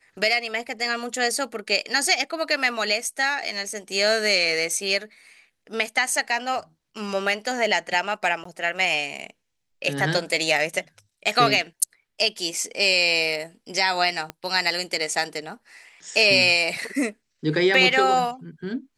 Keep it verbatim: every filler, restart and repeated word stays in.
ver animes que tengan mucho de eso porque, no sé, es como que me molesta en el sentido de decir, me estás sacando momentos de la trama para mostrarme esta Ajá, tontería, ¿viste? Es como sí, que X, eh, ya bueno, pongan algo interesante, ¿no? sí. Eh, Yo caía mucho con... pero, Ujú.